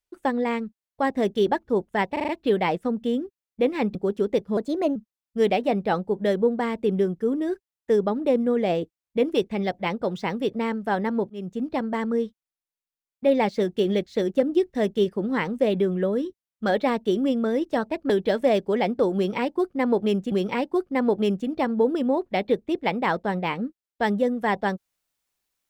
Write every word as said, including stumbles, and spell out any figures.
Văn Lang, qua thời kỳ Bắc thuộc và các triều đại phong kiến, đến hành trình của Chủ tịch Hồ Chí Minh, người đã dành trọn cuộc đời bôn ba tìm đường cứu nước, từ bóng đêm nô lệ, đến việc thành lập Đảng Cộng sản Việt Nam vào năm một nghìn chín trăm ba mươi. Đây là sự kiện lịch sử chấm dứt thời kỳ khủng hoảng về đường lối, mở ra kỷ nguyên mới cho cách mạng trở về của lãnh tụ Nguyễn Ái Quốc năm một nghìn chín trăm Nguyễn Ái Quốc năm một nghìn chín trăm bốn mươi mốt đã trực tiếp lãnh đạo toàn đảng, toàn dân và toàn